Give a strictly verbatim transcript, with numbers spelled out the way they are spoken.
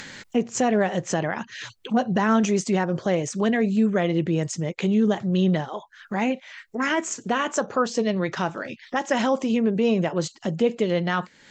et cetera, et cetera. What boundaries do you have in place? When are you ready to be intimate? Can you let me know? Right? That's, that's a person in recovery. That's a healthy human being that was addicted and now